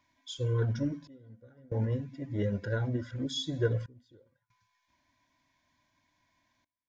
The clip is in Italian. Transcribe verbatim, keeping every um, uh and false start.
Sono aggiunti i vari momenti di entrambi i flussi della funzione.